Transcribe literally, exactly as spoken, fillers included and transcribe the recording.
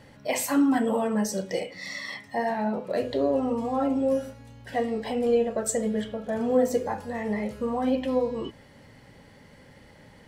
এছাম মানুহৰ মাজতে এইটো মই মোৰ ফ্যামিলিৰ লগত সেলিব্ৰেট কৰিব পাৰো মোৰ আজি পাৰ্টনাৰ নাই মই সেইটো